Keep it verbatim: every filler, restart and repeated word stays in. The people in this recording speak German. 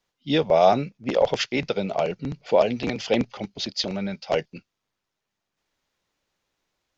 Hier waren, wie auch auf späteren Alben, vor allen Dingen Fremdkompositionen enthalten.